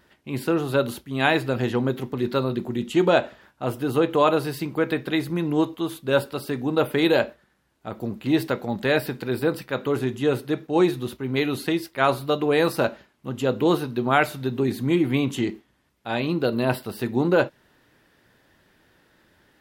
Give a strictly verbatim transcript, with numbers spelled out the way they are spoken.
Em São José dos Pinhais, na região metropolitana de Curitiba, às dezoito horas e cinquenta e três minutos desta segunda-feira. A conquista acontece trezentos e quatorze dias depois dos primeiros seis casos da doença, no dia doze de março de dois mil e vinte. Ainda nesta segunda,